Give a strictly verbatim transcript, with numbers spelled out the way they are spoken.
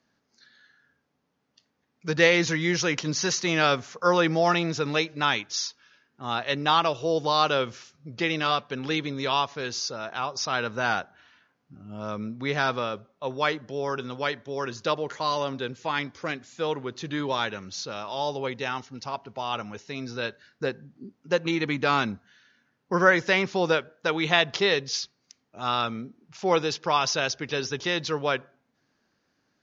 The days are usually consisting of early mornings and late nights, uh, and not a whole lot of getting up and leaving the office uh, outside of that. Um, we have a, a whiteboard, and the whiteboard is double-columned and fine print filled with to-do items uh, all the way down from top to bottom with things that that that need to be done. We're very thankful that, that we had kids um, for this process, because the kids are what